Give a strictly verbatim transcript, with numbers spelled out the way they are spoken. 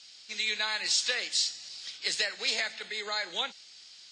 in the United States is that we have to be right one